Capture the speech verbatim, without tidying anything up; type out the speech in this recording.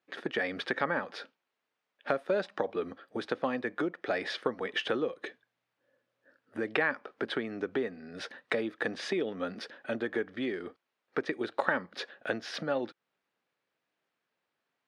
for James to come out. Her first problem was to find a good place from which to look. The gap between the bins gave concealment and a good view, but it was cramped and smelled